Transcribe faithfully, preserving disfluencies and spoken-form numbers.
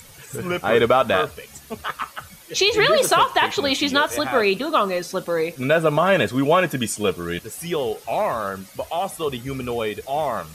Slippery. I ain't about that. Perfect. She's really soft, actually. She's not slippery. Dugong is slippery. And that's a minus. We want it to be slippery. The seal arms, but also the humanoid arms.